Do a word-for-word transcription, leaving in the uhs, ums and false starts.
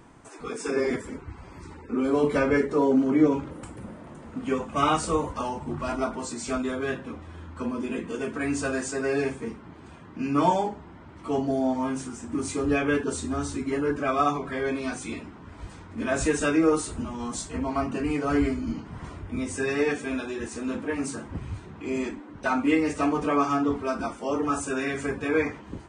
con el C D F. Luego que Alberto murió, yo paso a ocupar la posición de Alberto como director de prensa del C D F, no como en sustitución de Alberto, sino siguiendo el trabajo que venía haciendo. Gracias a Dios nos hemos mantenido ahí en, en el C D F, en la dirección de prensa. Eh, también estamos trabajando plataforma C D F T V,